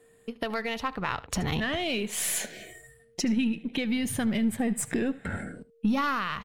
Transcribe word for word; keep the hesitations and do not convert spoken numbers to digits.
that we're going to talk about tonight. Nice. Did he give you some inside scoop? Yeah.